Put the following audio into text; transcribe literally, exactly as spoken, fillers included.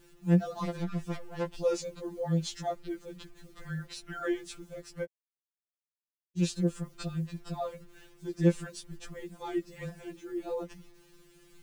When a life is more pleasant or more instructive than to compare experience with expectation. Register from time to time the difference between idea and reality.